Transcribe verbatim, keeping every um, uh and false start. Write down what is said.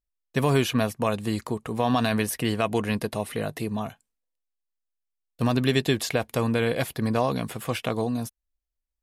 Det var hur som helst bara ett vykort och vad man än vill skriva borde det inte ta flera timmar. De hade blivit utsläppta under eftermiddagen för första gången.